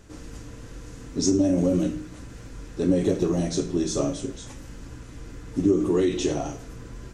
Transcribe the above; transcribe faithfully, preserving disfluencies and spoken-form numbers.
is the men and women that make up the ranks of police officers. You do a great job.